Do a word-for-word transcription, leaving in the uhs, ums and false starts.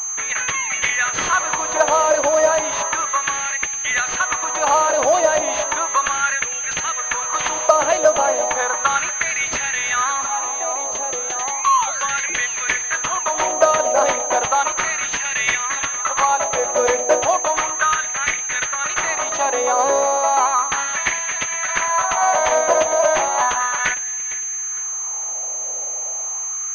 सब कुछ हार होया इश्क बमार या सब कुछ हार होया इश्क बमार लोग सब तो कसूता है लगाए फिरदा नी तेरी छरियां तेरी छरियां बाल पे कुरट फोटो मुंडा लाई करदा नी तेरी छरियां बाल पे कुरट फोटो मुंडा लाई करदा नी तेरी छरियां